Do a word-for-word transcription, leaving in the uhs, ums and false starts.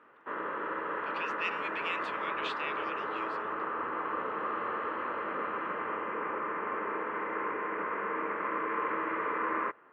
Because then we begin to understand how to use it.